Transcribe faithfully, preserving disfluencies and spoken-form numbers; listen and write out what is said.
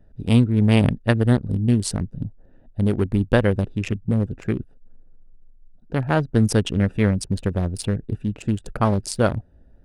The angry man evidently knew something, and it would be better that he should know the truth. There has been such interference, Mister Vavasor, if you choose to call it so.